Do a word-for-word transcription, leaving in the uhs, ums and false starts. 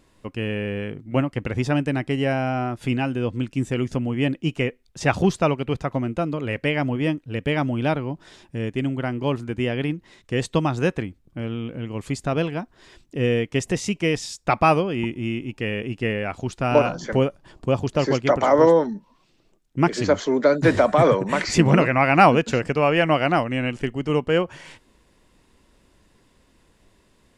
Lo que, bueno, que precisamente en aquella final de dos mil quince lo hizo muy bien y que se ajusta a lo que tú estás comentando, le pega muy bien, le pega muy largo, eh, tiene un gran golf de tía green, que es Thomas Detry, el, el golfista belga, eh, que este sí que es tapado y, y, y, que, y que ajusta, bueno, sí, puede, puede ajustar si cualquier tapado, máximo. Es absolutamente tapado, máximo. Sí, bueno, que no ha ganado, de hecho, es que todavía no ha ganado, ni en el circuito europeo.